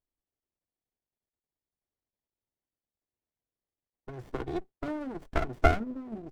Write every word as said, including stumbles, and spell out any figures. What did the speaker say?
Pues ahorita descansando.